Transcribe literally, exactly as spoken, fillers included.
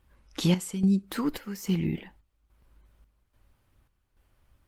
qui assainit toutes vos cellules.